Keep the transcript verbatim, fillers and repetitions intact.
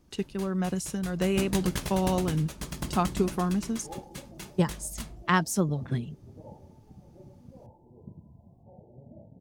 particular medicine, are they able to call and talk to a pharmacist? Yes, absolutely.